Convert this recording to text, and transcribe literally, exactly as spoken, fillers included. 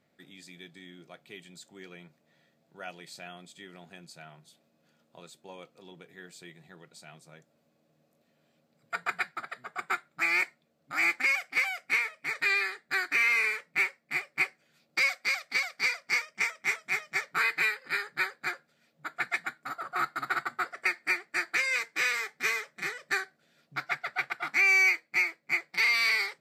easy to do, like Cajun squealing, rattly sounds, juvenile hen sounds. I'll just blow it a little bit here so you can hear what it sounds like.